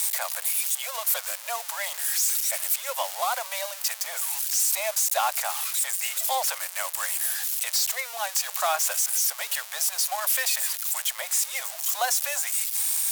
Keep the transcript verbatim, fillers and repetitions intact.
Company. You look for the no-brainers. And if you have a lot of mailing to do, Stamps dot com is the ultimate no-brainer. It streamlines your processes to make your business more efficient, which makes you less busy.